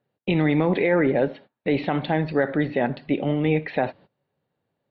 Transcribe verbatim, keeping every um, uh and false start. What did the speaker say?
In remote areas, they sometimes represent the only accessible